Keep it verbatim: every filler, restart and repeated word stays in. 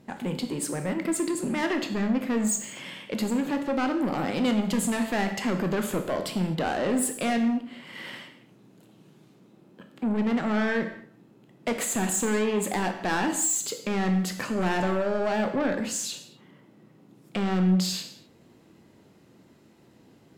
happening to these women, because it doesn't matter to them, because it doesn't affect their bottom line, and it doesn't affect how good their football team does. And women are accessories at best and collateral at worst. And